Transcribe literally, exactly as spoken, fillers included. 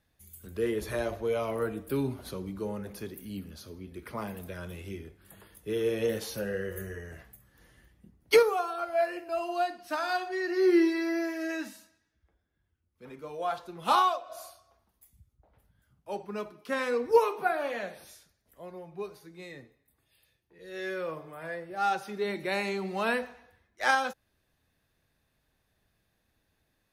The day is halfway already through, so we going into the evening. So we declining down in here. Yes, sir. You already know what time it is. Finna go watch them Hawks. Open up a can of whoop ass on them books again. Yeah, man. Y'all see that game one? Y'all